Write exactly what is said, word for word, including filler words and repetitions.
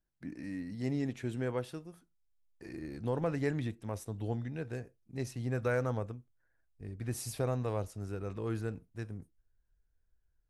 Bir- e, Yeni yeni çözmeye başladık. E, Normalde gelmeyecektim aslında doğum gününe de. Neyse yine dayanamadım. E, Bir de siz falan da varsınız herhalde. O yüzden dedim